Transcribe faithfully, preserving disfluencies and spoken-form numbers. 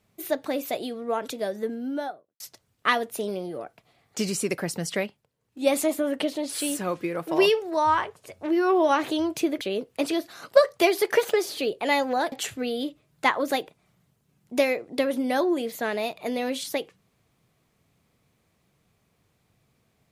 It's the place that you would want to go the most. I would say New York. Did you see the Christmas tree? Yes, I saw the Christmas tree. So beautiful. We walked, we were walking to the tree, and she goes, look, there's the Christmas tree. And I looked at a tree that was like, there there was no leaves on it, and there was just like,